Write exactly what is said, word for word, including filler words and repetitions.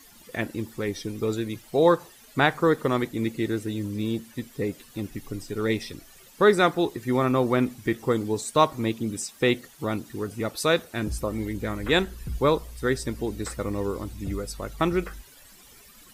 and inflation. Those are the four macroeconomic indicators that you need to take into consideration. For example, if you want to know when Bitcoin will stop making this fake run towards the upside and start moving down again, well, it's very simple. Just head on over onto the U S five hundred.